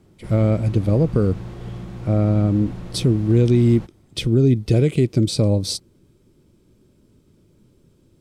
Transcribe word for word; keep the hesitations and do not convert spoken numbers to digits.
uh, a developer um, to really to really dedicate themselves